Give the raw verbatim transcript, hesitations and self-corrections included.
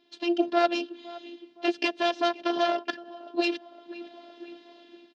Stinky Bobby, this gets us off the hook. We've